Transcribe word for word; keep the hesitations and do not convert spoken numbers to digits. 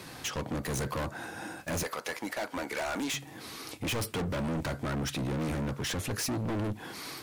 és hatnak ezek a, ezek a technikák, meg rám is, és azt többen mondták már most így a néhány napos reflexiókban, hogy,